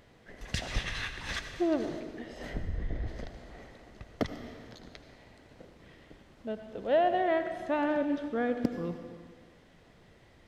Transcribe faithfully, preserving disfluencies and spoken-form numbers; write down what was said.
Oh my goodness. But the weather outside is frightful.